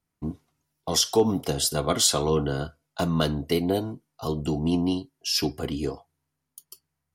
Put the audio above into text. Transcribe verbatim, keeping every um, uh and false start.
Els comtes de Barcelona en mantenen el domini superior.